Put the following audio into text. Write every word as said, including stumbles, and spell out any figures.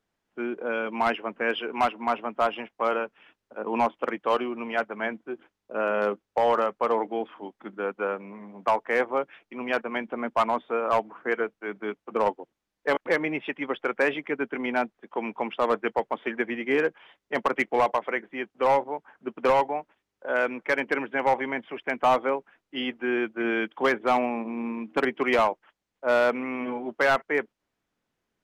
uh, mais, vantagem, mais, mais vantagens para uh, o nosso território, nomeadamente uh, para, para o Golfo de, de, de Alqueva e nomeadamente também para a nossa albufeira de, de Pedrógão. É, é uma iniciativa estratégica determinante, como, como estava a dizer, para o Concelho da Vidigueira, em particular para a freguesia de Pedrógão, de Pedrógão um, quer em termos de desenvolvimento sustentável e de, de, de coesão territorial. Um, o P A P